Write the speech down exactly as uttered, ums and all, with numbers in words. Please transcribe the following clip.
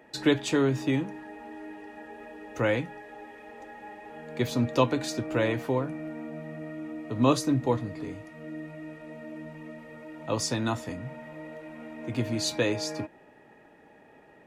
scripture with you, pray, give some topics to pray for, but most importantly, I will say nothing to give you space to